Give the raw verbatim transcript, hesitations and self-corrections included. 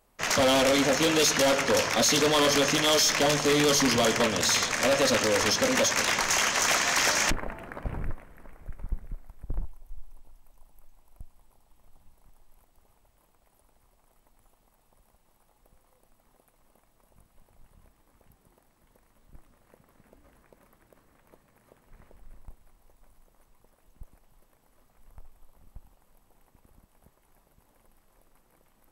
para la realización de este acto, así como a los vecinos que han cedido sus balcones. Gracias a todos. Eskerrik asko.